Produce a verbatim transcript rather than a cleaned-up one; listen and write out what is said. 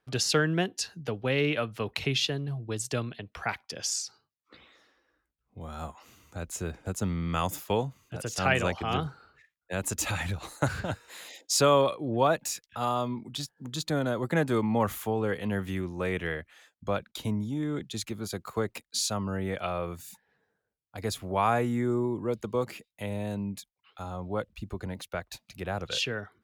Discernment, the way of vocation, wisdom, and practice. Wow, that's a that's a mouthful. That's that a title, like huh? A, that's a title. So what? Um, just just doing a. We're gonna do a more fuller interview later, but can you just give us a quick summary of, I guess, why you wrote the book and uh, what people can expect to get out of it? Sure.